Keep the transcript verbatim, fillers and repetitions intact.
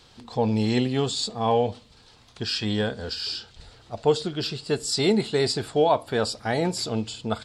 Cornelius auch geschehen ist. Apostelgeschichte zehn, ich lese vor ab Vers eins und nach